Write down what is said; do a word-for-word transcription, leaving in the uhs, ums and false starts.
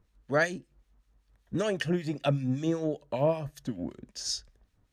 right? Not including a meal afterwards.